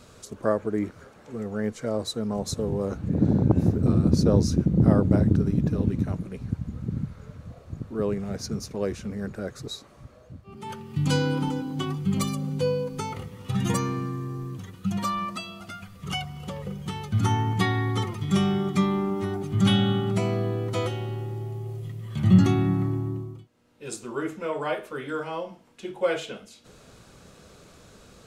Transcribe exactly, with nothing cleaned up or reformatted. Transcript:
It's the property, the ranch house, and also uh, uh, sells power back to the utility company. Really nice installation here in Texas. Is the roof mill right for your home? Two questions.